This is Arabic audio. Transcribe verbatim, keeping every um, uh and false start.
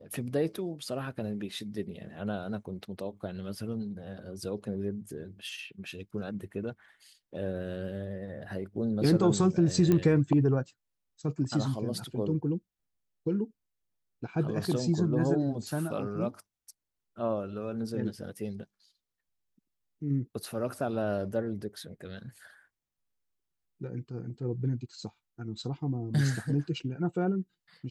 في بدايته بصراحة كان بيشدني، يعني أنا أنا كنت متوقع إن مثلا ذا ووكينج ديد مش مش هيكون قد كده. آه، هيكون يعني انت مثلا. وصلت للسيزون آه، كام فيه دلوقتي؟ وصلت أنا للسيزون كام؟ خلصت قفلتهم كله. كلهم؟ كله لحد اخر خلصتهم سيزون نزل كلهم من سنة او اتنين؟ واتفرجت. اه، اللي هو نزل من حلو. سنتين ده. امم واتفرجت على دارل ديكسون كمان. لا انت انت ربنا يديك الصح. انا بصراحة ما ما استحملتش، لان انا فعلا